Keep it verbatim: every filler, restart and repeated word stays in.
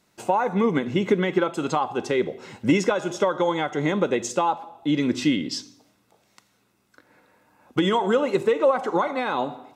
five movement, he could make it up to the top of the table. These guys would start going after him, but they'd stop eating the cheese. But you know what, really, if they go after, right now,